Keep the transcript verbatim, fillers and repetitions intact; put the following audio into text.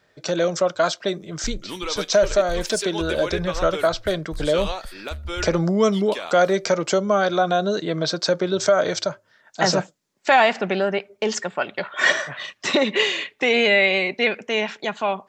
Vi kan lave en flot græsplæne. Jamen fint, så tag før- og efterbillede af den her flotte græsplæne, du kan lave. Kan du mure en mur? Gør det. Kan du tømme et eller andet? Jamen så tag billedet før og efter. Altså, altså før- og efterbilledet, det elsker folk jo. det, det, det, det, jeg får